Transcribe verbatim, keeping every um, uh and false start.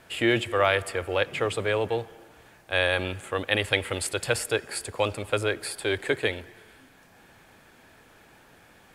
Huge variety of lectures available, um, from anything from statistics to quantum physics to cooking.